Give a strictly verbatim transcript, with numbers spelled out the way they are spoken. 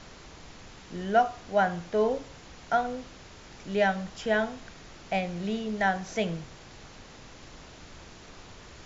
Loke Wan Tho, Ng Liang Chiang, and Li Nanxing.